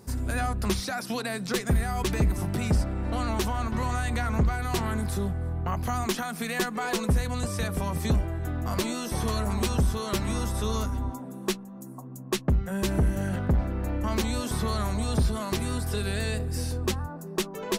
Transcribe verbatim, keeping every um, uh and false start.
Let out them shots with that Drake, then they all begging for peace. One of them vulnerable, I ain't got nobody I'm running to. My problem, trying to feed everybody on the table except for a few. I'm used to it, I'm used to it, I'm used to it. Yeah. I'm used to it, I'm used to it, I'm used to this.